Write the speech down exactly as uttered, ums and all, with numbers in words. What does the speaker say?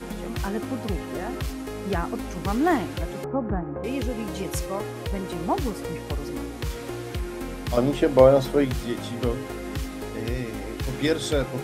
Ale po drugie, ja odczuwam lęk. Znaczy, co będzie, jeżeli dziecko będzie mogło z kimś porozmawiać? Oni się boją swoich dzieci, bo yy, po pierwsze, po